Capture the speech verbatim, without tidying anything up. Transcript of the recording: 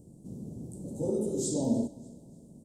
According to Islam,